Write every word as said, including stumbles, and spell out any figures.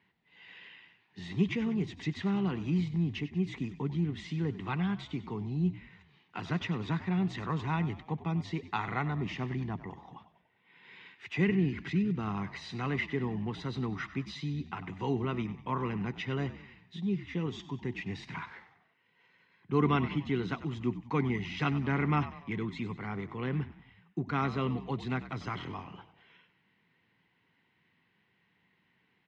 Z ničeho nic přicválal jízdní četnický oddíl v síle dvanácti koní a začal zachránce rozhánět kopanci a ranami šavlí na plocho. V černých přílbách s naleštěnou mosaznou špicí a dvouhlavým orlem na čele z nich šel skutečně strach. Durman chytil za uzdu koně žandarma, jedoucího právě kolem, ukázal mu odznak a zařval.